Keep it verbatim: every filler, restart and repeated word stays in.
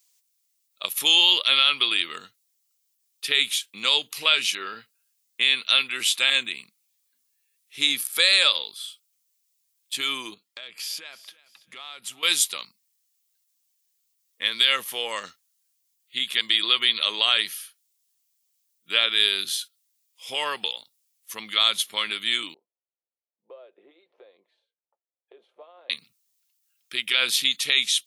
A fool, an unbeliever, takes no pleasure in understanding. He fails to accept God's wisdom, and therefore he can be living a life that is horrible from God's point of view. But he thinks it's fine because he takes